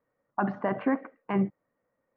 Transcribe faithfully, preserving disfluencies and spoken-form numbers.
Obstetric and